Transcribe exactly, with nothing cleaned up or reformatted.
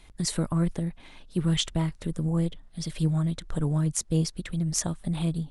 As for Arthur, he rushed back through the wood, as if he wanted to put a wide space between himself and Hetty.